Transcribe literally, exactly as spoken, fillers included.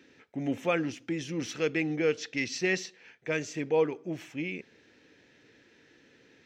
com ho fan los pisos rebenguts que ses quand se vol ofrir.